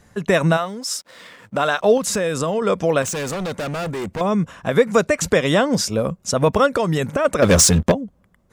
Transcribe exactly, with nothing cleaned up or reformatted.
alternance dans la haute saison, là, pour la saison notamment des pommes. Avec votre expérience, là, ça va prendre combien de temps à traverser le pont?